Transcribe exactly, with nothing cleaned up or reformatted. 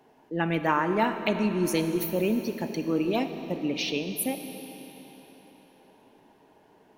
La medaglia è divisa in differenti categorie per le scienze